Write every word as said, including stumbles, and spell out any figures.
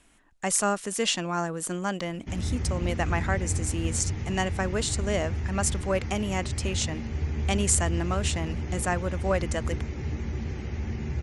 I saw a physician while I was in London, and he told me that my heart is diseased, and that if I wish to live, I must avoid any agitation, any sudden emotion, as I would avoid a deadly